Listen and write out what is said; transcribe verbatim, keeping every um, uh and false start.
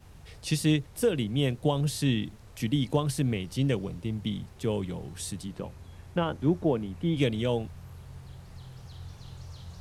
其实这里面光是举例，光是美金的稳定币就有十几种。那如果你第一个你用